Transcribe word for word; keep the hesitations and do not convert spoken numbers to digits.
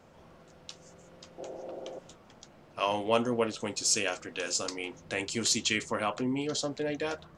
I wonder what it's going to say after this. I mean, thank you C J for helping me or something like that.